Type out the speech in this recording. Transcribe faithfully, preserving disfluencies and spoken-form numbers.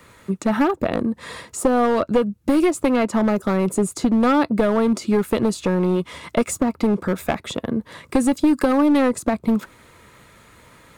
to happen. So the biggest thing I tell my clients is to not go into your fitness journey expecting perfection. Because if you go in there expecting